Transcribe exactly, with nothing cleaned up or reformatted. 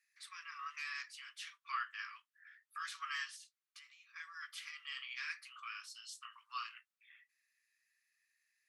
This one I'm looking at, you know, two-part now. First one is, did you ever attend any acting classes, number one?